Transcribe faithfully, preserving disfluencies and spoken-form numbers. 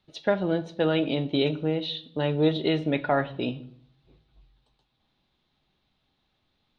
Its prevalent spelling in the English language is McCarthy.